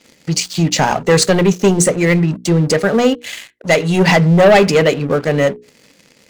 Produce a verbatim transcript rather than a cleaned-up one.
B T Q child. There's going to be things that you're going to be doing differently that you had no idea that you were going to